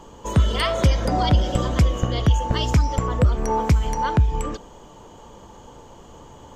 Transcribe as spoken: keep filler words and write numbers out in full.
Ya, saya tunggu adik-adik angkatan sembilan S M A Islam Terpadu Al-Quran Palembang.